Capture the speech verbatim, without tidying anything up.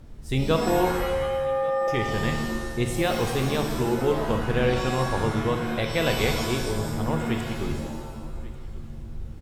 Singapore এছ'চিয়েশ্যনে Asia অচেনিয়া floorball কনফেডাৰেশ্যনৰ সহযোগত একেলগে এই অনুষ্ঠানৰ সৃষ্টি কৰিছিল।